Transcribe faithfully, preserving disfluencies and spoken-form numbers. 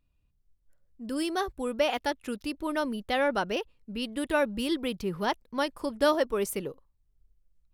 দুই মাহ পূৰ্বে এটা ত্ৰুটিপূৰ্ণ মিটাৰৰ বাবে বিদ্যুতৰ বিল বৃদ্ধি হোৱাত মই ক্ষুব্ধ হৈ পৰিছিলোঁ।